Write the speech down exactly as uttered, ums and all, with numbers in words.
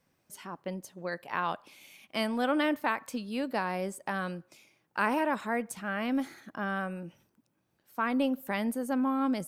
happened to work out. And little known fact to you guys, um, I had a hard time um, finding friends as a mom. Is